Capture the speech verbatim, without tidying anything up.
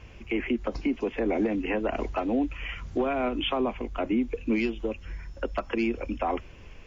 كيفية تغطية وسائل الإعلام بهذا القانون، وإن شاء الله في القريب أنه يصدر التقرير متاع